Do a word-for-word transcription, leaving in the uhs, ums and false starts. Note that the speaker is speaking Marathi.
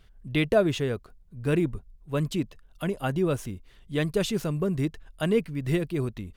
डेटाविषयक, गरीब, वंचित आणि आदिवासी यांच्याशी संबंधित अनेक विधेयके होती.